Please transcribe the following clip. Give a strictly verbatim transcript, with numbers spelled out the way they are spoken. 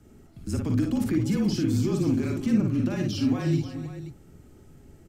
За подготовкой девушек в звездном городке наблюдает живая